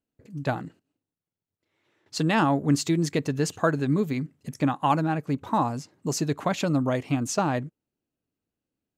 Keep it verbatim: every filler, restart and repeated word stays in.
Done. So now when students get to this part of the movie, it's going to automatically pause. They'll see the question on the right-hand side.